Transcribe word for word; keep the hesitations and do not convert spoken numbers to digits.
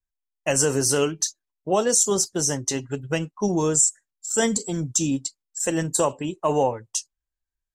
As a result, Wallace was presented with Vancouver's Friend in Need Philanthropy Award.